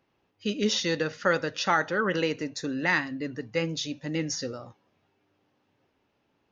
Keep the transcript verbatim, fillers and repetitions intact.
He issued a further charter related to land in the Dengie Peninsula.